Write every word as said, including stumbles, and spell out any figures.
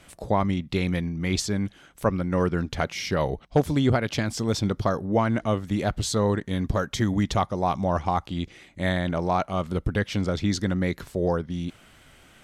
Kwame Damon Mason from the Northern Touch Show. Hopefully you had a chance to listen to part one of the episode. In part two, we talk a lot more hockey and a lot of the predictions that he's going to make for the